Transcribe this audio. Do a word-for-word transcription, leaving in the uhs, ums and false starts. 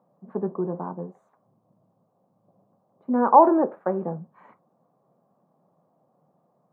and for the good of others. Do you know, ultimate freedom